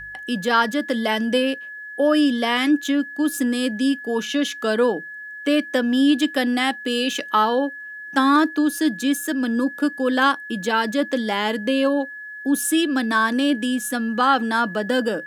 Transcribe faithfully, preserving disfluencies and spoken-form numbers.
इजाजत लैंदे होई लैन च घुसने दी कोशश करो ते तमीज कन्नै पेश आओ तां तुस जिस मनुक्ख कोला इजाजत लै'रदे ओ उस्सी मनाने दी संभावना बधग।